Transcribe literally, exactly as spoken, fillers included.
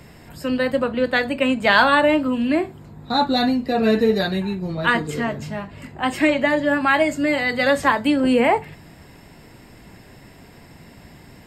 सुन रहे थे बबली बता रही थी कहीं जा आ रहे हैं घूमने। हाँ प्लानिंग कर रहे थे जाने की, घुमा। अच्छा अच्छा अच्छा। इधर जो हमारे इसमें जरा शादी हुई है